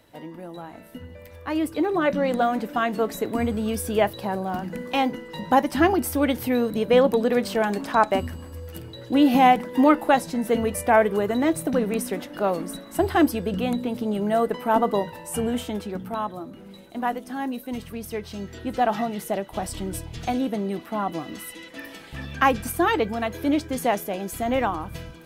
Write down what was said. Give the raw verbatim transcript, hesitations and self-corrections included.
in real life. I used interlibrary loan to find books that weren't in the U C F catalog. And by the time we'd sorted through the available literature on the topic, we had more questions than we'd started with, and that's the way research goes. Sometimes you begin thinking you know the probable solution to your problem, and by the time you finished researching, you've got a whole new set of questions and even new problems. I decided when I'd finished this essay and sent it off